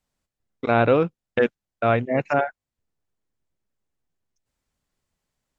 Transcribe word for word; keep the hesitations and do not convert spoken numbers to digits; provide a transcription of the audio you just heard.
Claro, eh, la vaina esa,